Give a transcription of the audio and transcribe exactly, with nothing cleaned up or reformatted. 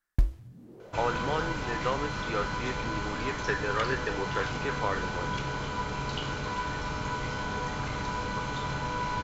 آلمان نظام سیاسی جمهوری فدرال دموکراتیک پارلمانی